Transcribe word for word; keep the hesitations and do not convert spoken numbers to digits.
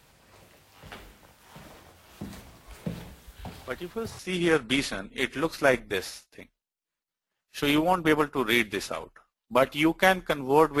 But if you see here Beeson, it looks like this thing. So you won't be able to read this out. But you can convert with